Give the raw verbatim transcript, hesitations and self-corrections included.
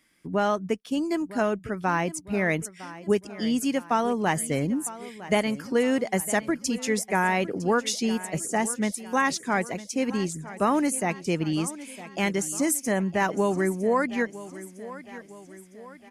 Well, the Kingdom Code provides parents with easy-to-follow lessons that include a separate teacher's guide, worksheets, assessments, flashcards, activities, bonus activities, and a system that will reward your